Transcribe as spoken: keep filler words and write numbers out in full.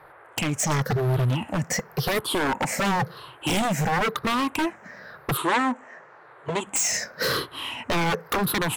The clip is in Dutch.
kwijtzaken worden. Hè. Het gaat jou ofwel heel vrolijk maken, ofwel niet. Uh, het komt vanaf